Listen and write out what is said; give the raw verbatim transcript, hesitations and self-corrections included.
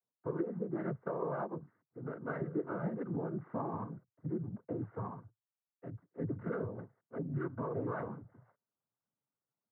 Believe me, they have solo albums. But my, if I did one song, did a song, it's, it's true. Like your body islands.